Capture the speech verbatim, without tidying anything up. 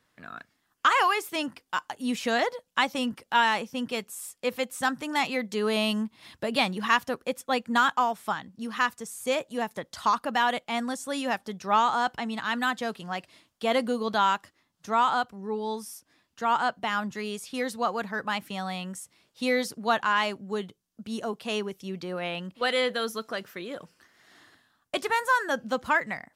or not? I always think uh, you should. I think uh, I think it's if it's something that you're doing, but again, you have to. It's like not all fun. You have to sit. You have to talk about it endlessly. You have to draw up. I mean, I'm not joking. Like, get a Google Doc, draw up rules, draw up boundaries. Here's what would hurt my feelings. Here's what I would be okay with you doing. What did those look like for you? It depends on the, the partner.